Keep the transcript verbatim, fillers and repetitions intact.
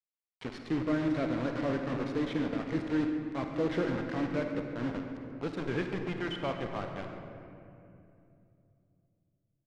Just two friends having a lighthearted conversation about history, pop culture, and the context of benefit. Listen to History Teachers Talking Podcast.